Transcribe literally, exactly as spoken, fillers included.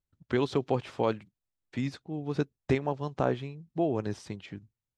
pelo seu portfólio físico, você tem uma vantagem boa nesse sentido.